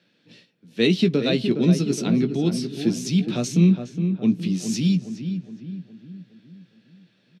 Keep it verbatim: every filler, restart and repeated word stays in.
welche Bereiche unseres Angebots für Sie passen und wie Sie